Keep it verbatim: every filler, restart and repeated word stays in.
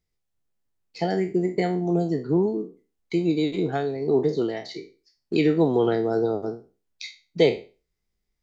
খেলা দেখতে দেখতে এমন মনে হয় যে ধুর টিভি টিভি ভালো লাগে, উঠে চলে আসি, এরকম মনে হয় মাঝে মাঝে। দেখ